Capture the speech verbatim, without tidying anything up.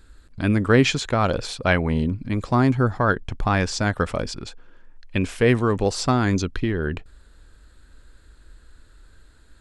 And the gracious goddess, I ween, inclined her heart to pious sacrifices, and favorable signs appeared.